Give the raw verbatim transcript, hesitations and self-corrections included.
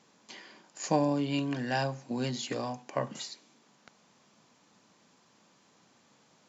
Fall in love with your purpose.